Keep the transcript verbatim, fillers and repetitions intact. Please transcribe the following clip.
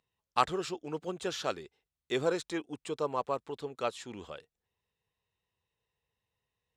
আঠারোশো ঊনপঞ্চাশ সালে এভারেস্টের উচ্চতা মাপার প্রথম কাজ শুরু হয়।